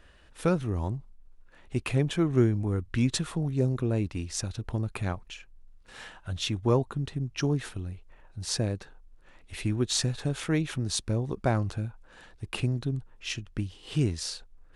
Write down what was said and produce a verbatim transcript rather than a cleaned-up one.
Further on, he came to a room where a beautiful young lady sat upon a couch, and she welcomed him joyfully and said, if he would set her free from the spell that bound her, the kingdom should be his,